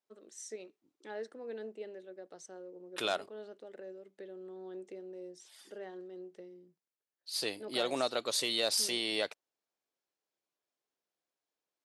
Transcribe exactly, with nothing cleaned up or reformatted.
Sí, a veces como que no entiendes lo que ha pasado, como que pasan Claro. cosas a tu alrededor, pero no entiendes realmente. Sí, No y alguna caes. otra cosilla Mm. así ac